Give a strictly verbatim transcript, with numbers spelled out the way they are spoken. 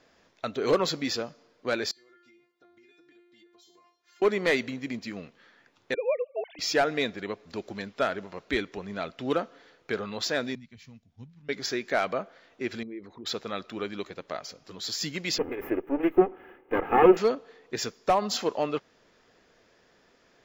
Anto eu não sabia, well, esse aqui, tabira, tabira, pia, passou. Foi em Mei vinte vinte e um. Oficialmente, deve documentar, deve papel, pôr na altura, pero não sei a indicação como que se acaba, e ele vai cruzar na altura de lo que está passa. Então, nós seguimos o Ministério Público, derhalve, esse tans voor onder